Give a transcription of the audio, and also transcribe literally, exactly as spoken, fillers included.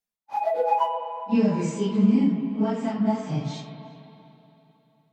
You have received a new WhatsApp message.